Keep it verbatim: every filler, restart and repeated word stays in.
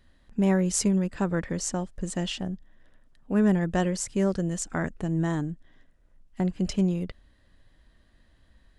Mary soon recovered her self-possession. Women are better skilled in this art than men, and continued,